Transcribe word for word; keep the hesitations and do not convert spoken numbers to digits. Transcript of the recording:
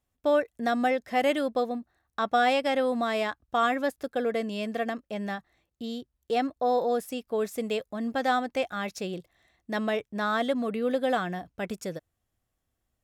ഇപ്പോൾ നമ്മൾ ഖരരൂപവും അപായകരവുമായ പാഴ്വസ്തുക്കളുടെ നിയന്ത്രണം എന്ന ഈ എംഒഒസി കോഴ്സിന്റെ ഒൻപതാമത്തെ ആഴ്ചയിൽ നമ്മൾ നാല് മൊഡ്യൂളുകളാണ് പഠിച്ചത്.